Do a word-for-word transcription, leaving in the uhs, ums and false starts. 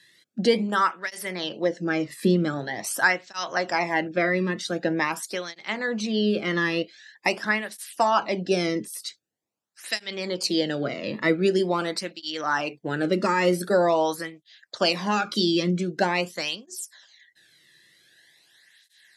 did not resonate with my femaleness. I felt like I had very much like a masculine energy, and I I kind of fought against femininity in a way. I really wanted to be like one of the guys' girls and play hockey and do guy things.